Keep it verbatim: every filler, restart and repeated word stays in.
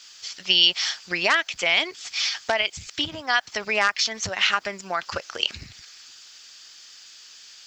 the reactants, but it's speeding up the reaction so it happens more quickly.